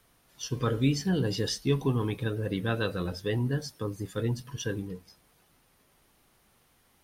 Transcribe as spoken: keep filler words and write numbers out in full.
Supervisa la gestió econòmica derivada de les vendes pels diferents procediments.